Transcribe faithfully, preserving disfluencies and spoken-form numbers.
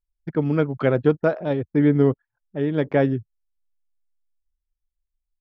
Como una cucarachota, ahí estoy viendo ahí en la calle.